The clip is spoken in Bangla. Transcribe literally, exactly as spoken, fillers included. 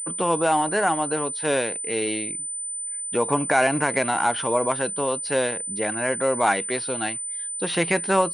করতে হবে আমাদের আমাদের হচ্ছে এই যখন কারেন্ট থাকে না আর সবার বাসায় তো হচ্ছে জেনারেটর বা আইপিএসও নাই, তো সেক্ষেত্রে হচ্ছে